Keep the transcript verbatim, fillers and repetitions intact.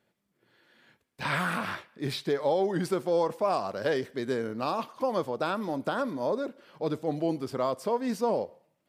Da ist dann auch unser Vorfahren. Hey, ich bin der Nachkommen von dem und dem, oder? Oder vom Bundesrat sowieso.